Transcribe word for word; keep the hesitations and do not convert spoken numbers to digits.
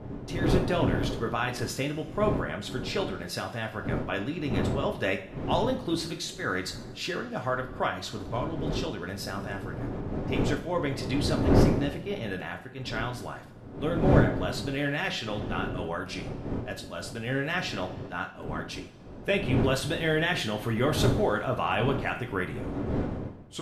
Volunteers and donors to provide sustainable programs for children in South Africa by leading a twelve-day, all-inclusive experience sharing the heart of Christ with vulnerable children in South Africa. Teams are forming to do something significant in an African child's life. Learn more at blessman international dot org. That's blessman international dot org. Thank you, Blessman International, for your support of Iowa Catholic Radio.